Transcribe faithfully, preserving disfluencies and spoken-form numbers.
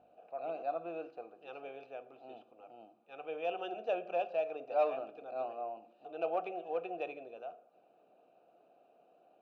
ఎనభై వేలు ఎనభై వేలు శాంపిల్స్ తీసుకున్నారు. ఎనభై వేల మంది నుంచి అభిప్రాయాలు సేకరించారు. నిన్న ఓటింగ్ ఓటింగ్ జరిగింది కదా,